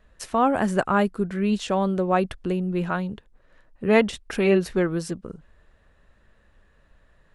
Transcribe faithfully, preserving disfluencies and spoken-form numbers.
As far as the eye could reach on the white plain behind, red trails were visible.